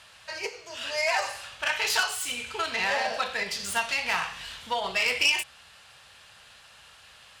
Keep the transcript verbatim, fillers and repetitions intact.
Para fechar o ciclo, né? É importante desapegar. Bom, daí tem